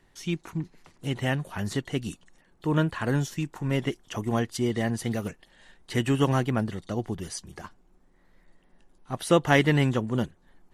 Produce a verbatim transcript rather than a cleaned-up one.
수입품에 대한 관세 폐기 또는 다른 수입품에 대, 적용할지에 대한 생각을 재조정하게 만들었다고 보도했습니다. 앞서 바이든 행정부는